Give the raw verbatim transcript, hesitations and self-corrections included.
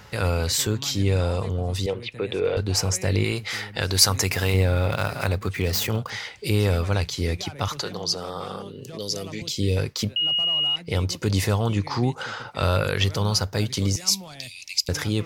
heu, ceux qui, heu, ont envie un petit peu de de s'installer, heu, de s'intégrer, heu, à à la population et heu, voilà qui, heu, qui partent dans un dans un but qui, heu, qui est un petit peu différent du coup, heu, j'ai tendance à pas utiliser ce mot d'e d'expatrié